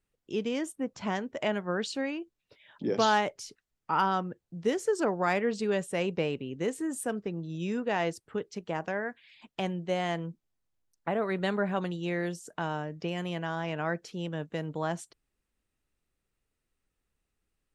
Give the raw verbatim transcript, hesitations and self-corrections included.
it is the tenth anniversary, yes. but um, this is a Writers U S A baby. This is something you guys put together. And then I don't remember how many years uh, Danny and I and our team have been blessed